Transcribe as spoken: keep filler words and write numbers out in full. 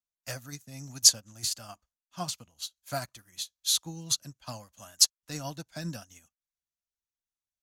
everything would suddenly stop. Hospitals, factories, schools, and power plants, they all depend on you.